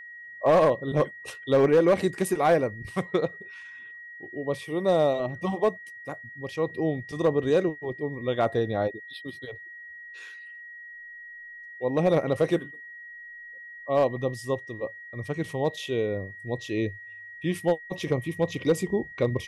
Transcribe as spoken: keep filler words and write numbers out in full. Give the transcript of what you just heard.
اه لو لو ريال واخد كاس العالم وبرشلونه هتهبط، لا، برشلونه تقوم تضرب الريال وتقوم راجعه تاني عادي، مفيش مشكله. والله انا انا فاكر. اه ده بالظبط بقى، انا فاكر في ماتش، في ماتش ايه، في في ماتش كان في في ماتش كلاسيكو كان